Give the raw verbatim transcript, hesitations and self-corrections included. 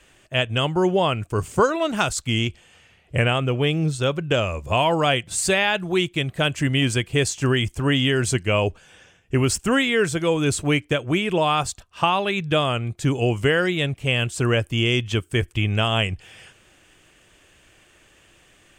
at number one for Furlan Husky and On the Wings of a Dove. All right, sad week in country music history three years ago. It was three years ago this week that we lost Holly Dunn to ovarian cancer at the age of fifty-nine.